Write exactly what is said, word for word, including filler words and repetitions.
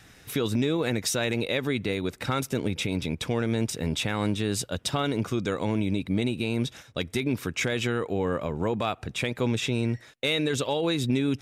Feels new and exciting every day with constantly changing tournaments and challenges. A ton include their own unique mini games like digging for treasure or a robot Pachinko machine. And there's always new